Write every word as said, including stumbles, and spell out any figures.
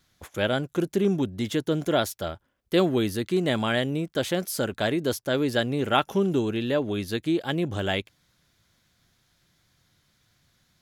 सॉफ्टवॅरांत कृत्रीम बुद्दीचें तंत्र आसता, तें वैजकी नेमाळ्यांनी तशेंच सरकारी दस्तावेजांनी राखून दवरिल्ल्या वैजकी आनी भलायकी